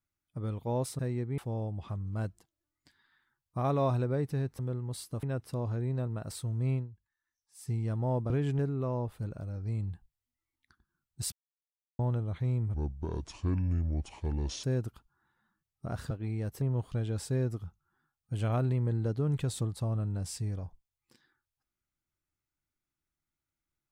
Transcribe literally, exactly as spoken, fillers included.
أبي القاسم ومحمد وعلى أهل بيته المصطفين الطاهرين المأسومين سيما برجن الله في الأراضين. بسم الله الرحمن الرحيم. رب أدخلني مدخل صدق وأخرجيتي مخرج صدق واجعلني من لدنك سلطانا نصيرا.